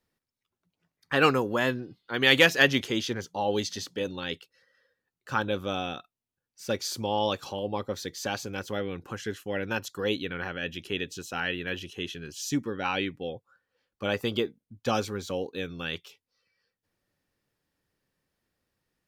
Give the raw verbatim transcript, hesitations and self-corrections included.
I don't know when. I mean, I guess education has always just been like kind of a it's like small like hallmark of success, and that's why everyone pushes for it, and that's great, you know, to have an educated society, and education is super valuable. But I think it does result in like